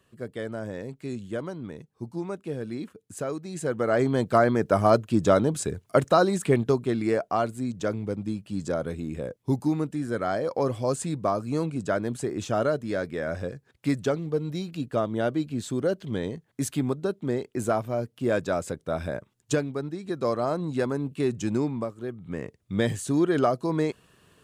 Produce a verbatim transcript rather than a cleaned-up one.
का कहना है कि यमन में हुकूमत के हलीफ सऊदी सरबराही में कायम इत्तेहाद की जानिब से अड़तालीस घंटों के लिए आर्जी जंग बंदी की जा रही है। हुकूमती ज़राए और हौसी बागियों की जानिब से इशारा दिया गया है कि जंग बंदी की कामयाबी की सूरत में इसकी मुद्दत में इजाफा किया जा सकता है। जंग बंदी के दौरान यमन के जुनूब मगरिब में महसूर इलाकों में